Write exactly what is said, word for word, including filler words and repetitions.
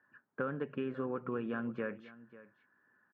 turned the case over to a young judge.